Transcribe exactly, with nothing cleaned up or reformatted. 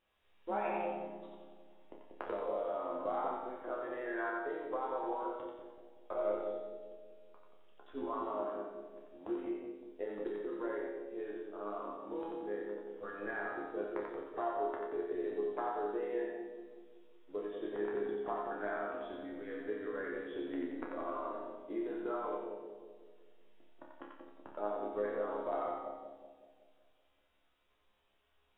Right. So um, Bob's been coming in, and I think Bob wants us to um, reinvigorate his um, movement for now, because it's a proper, it, it was proper then, but it should be, it's proper now. It should be reinvigorated. It should be, um, even though um, we bring on Bob.